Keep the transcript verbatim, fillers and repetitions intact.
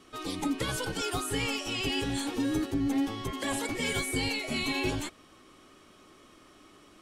And that's what they don't see. That's what they don't see.